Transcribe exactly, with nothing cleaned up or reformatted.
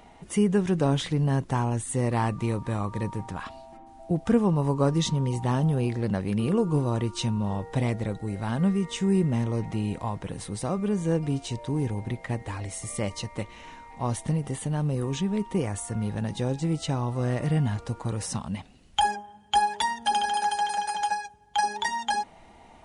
I dobrodošli na talase Radio Beograd dva. U prvom ovogodišnjem izdanju Igle na vinilu govorit ćemo o Predragu Ivanoviću i melodiji Obraz uz obraza. Biće tu i rubrika Da li se sećate. Ostanite sa nama i uživajte. Ja sam Ivana Đorđević, a ovo je Renato Corosone.